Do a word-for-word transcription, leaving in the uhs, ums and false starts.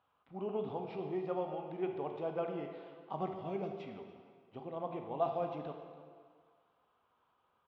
পুরনো ধ্বংস হয়ে যাওয়া মন্দিরের দরজায় দাঁড়িয়ে আমার ভয় লাগছিল যখন আমাকে বলা হয় যে এটা